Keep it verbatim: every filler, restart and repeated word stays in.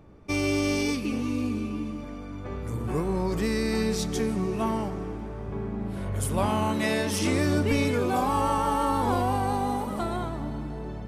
The road is too long, as long as you belong.